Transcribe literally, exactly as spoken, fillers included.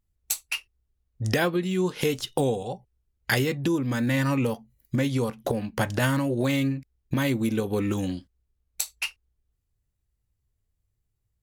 W H O aye dul ma neno lok me yot kom pa dano weng ma i wi lobo lum.